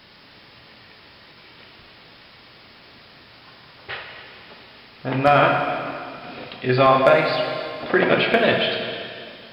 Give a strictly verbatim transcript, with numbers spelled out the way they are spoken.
And that is our base pretty much finished.